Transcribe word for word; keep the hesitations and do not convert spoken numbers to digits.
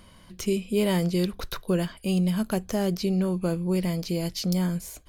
Ente y'erangi erikutukura eineho akataagi n'obubabi bw'erangi ya kinyaatsi.